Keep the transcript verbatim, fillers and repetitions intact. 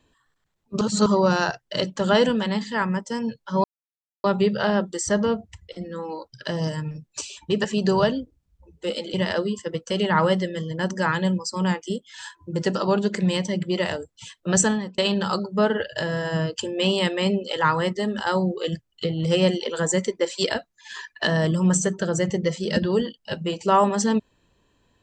بص، هو التغير المناخي عامة هو هو بيبقى بسبب انه آم، بيبقى في دول قليلة قوي، فبالتالي العوادم اللي ناتجة عن المصانع دي بتبقى برضو كمياتها كبيرة قوي. مثلا هتلاقي ان اكبر آه، كمية من العوادم او ال- اللي هي الغازات الدفيئة، آه، اللي هم الست غازات الدفيئة دول بيطلعوا مثلا